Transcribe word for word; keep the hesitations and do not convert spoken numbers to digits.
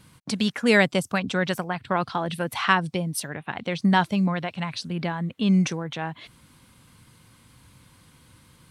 To be clear, at this point, Georgia's Electoral College votes have been certified. There's nothing more that can actually be done in Georgia.